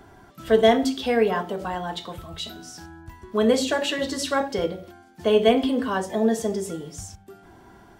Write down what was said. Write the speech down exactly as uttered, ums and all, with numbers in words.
for them to carry out their biological functions. When this structure is disrupted, they then can cause illness and disease.